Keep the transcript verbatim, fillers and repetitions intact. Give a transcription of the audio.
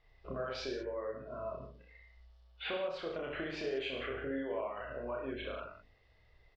mercy, Lord. Um, fill us with an appreciation for who you are and what you've done.